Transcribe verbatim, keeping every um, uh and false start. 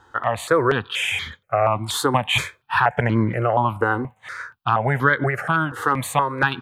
are so rich, um, so much happening in all of them. Uh, we've re- we've heard from Psalm nineteen.